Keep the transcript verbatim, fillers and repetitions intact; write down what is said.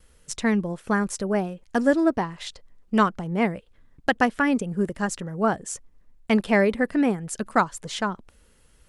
Turnbull flounced away, a little abashed, not by Mary, but by finding who the customer was, and carried her commands across the shop.